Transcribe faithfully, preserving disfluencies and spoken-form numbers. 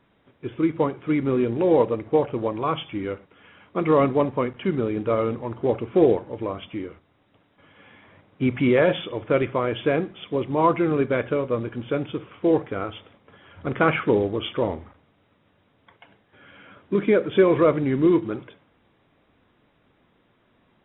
is three point three million lower than quarter one last year and around one point two million down on quarter four of last year. E P S of thirty-five cents was marginally better than the consensus forecast, and cash flow was strong. Looking at the sales revenue movement,